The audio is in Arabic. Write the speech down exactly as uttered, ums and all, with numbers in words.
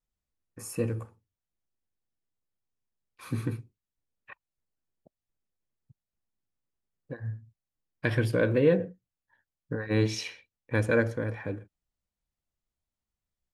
السيركو. آخر سؤال ليا. ماشي، هسألك سؤال حلو.